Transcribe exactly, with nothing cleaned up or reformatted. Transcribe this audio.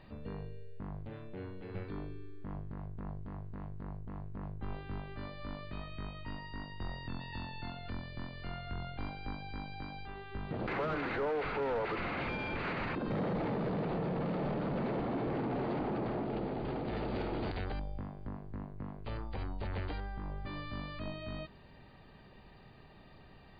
One go for orbit.